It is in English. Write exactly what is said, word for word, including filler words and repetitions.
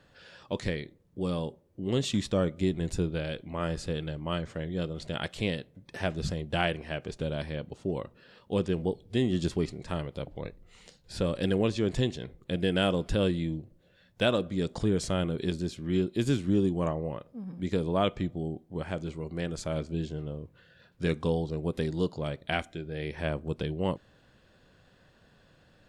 Okay, well, once you start getting into that mindset and that mind frame, you have to understand I can't have the same dieting habits that I had before. Or then well, then you're just wasting time at that point. So, and then what is your intention? And then that'll tell you, that'll be a clear sign of, is this real? Is this really what I want? Mm-hmm. Because a lot of people will have this romanticized vision of their goals and what they look like after they have what they want.